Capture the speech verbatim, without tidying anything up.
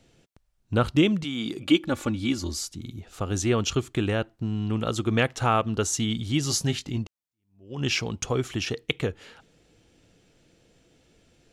Nachdem die Gegner von Jesus, die Pharisäer und Schriftgelehrten, nun also gemerkt haben, dass sie Jesus nicht in die dämonische und teuflische Ecke